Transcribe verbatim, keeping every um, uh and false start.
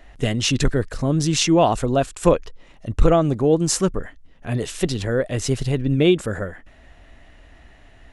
Then she took her clumsy shoe off her left foot and put on the golden slipper, and it fitted her as if it had been made for her.